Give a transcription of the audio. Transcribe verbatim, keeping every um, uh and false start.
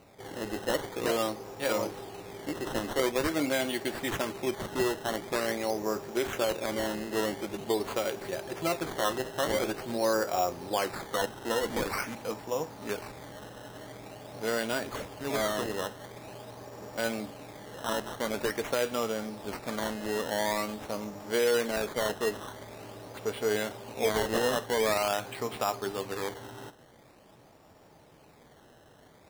a detect? Yeah, yeah. So, but even then, you could see some foot still kind of carrying over to this side and then going to the both sides. Yeah, it's not the strongest kind, yeah. but it's more um, widespread flow, more yes. sheet of flow. Yes. Very nice. It looks um, pretty nice. And I just want to take a side note and just commend you on some very nice artwork, especially uh, over yeah, here. A couple uh, showstoppers over here.